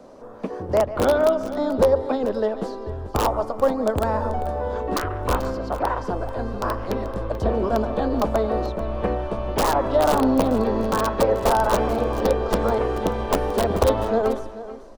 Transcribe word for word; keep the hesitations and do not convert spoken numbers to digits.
That girls and their painted lips always bring me round. My voice is rising in my head, a tingling in my face. Gotta get 'em in my bed, but I can't take the strength. Temptations.